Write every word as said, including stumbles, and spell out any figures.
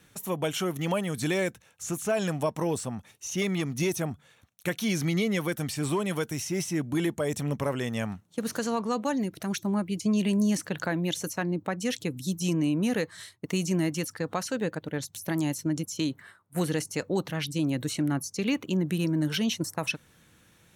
Большое внимание уделяет социальным вопросам, семьям, детям. Какие изменения в этом сезоне, в этой сессии были по этим направлениям? Я бы сказала глобальные, потому что мы объединили несколько мер социальной поддержки в единые меры. Это единое детское пособие, которое распространяется на детей в возрасте от рождения до семнадцати лет и на беременных женщин, ставших...